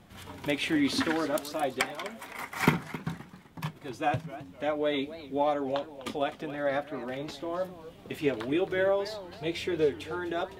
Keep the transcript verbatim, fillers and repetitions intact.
Make sure you store it upside down, because that, that way water won't collect in there after a rainstorm. If you have wheelbarrows, make sure they're turned up